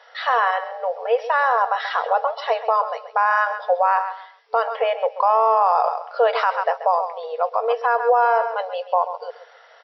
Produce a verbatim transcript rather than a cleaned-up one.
ค่ะหนูไม่ทราบอะค่ะว่าต้องใช้ฟอร์มไหนบ้างเพราะว่าตอนเทรนหนูก็เคยทำแต่ฟอร์มนี้แล้วก็ไม่ทราบว่ามันมีฟอร์มอื่น